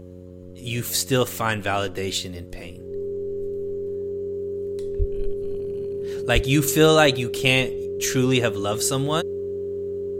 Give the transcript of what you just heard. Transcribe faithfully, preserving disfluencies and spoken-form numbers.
you still find validation in pain. Like, you feel like you can't truly have loved someone